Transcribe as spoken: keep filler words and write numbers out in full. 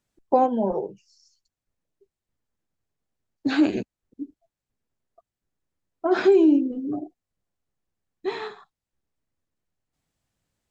cómodos. Ay, ay, no.